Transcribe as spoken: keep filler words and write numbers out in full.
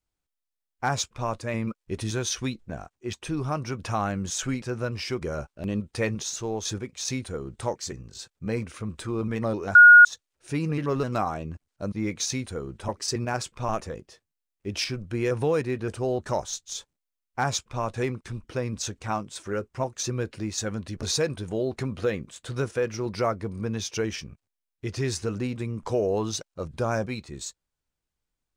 Aspartame, it is a sweetener, is two hundred times sweeter than sugar, an intense source of excitotoxins, made from two amino acids, phenylalanine, and the excitotoxin aspartate. It should be avoided at all costs. Aspartame complaints accounts for approximately seventy percent of all complaints to the Federal Drug Administration. It is the leading cause of diabetes.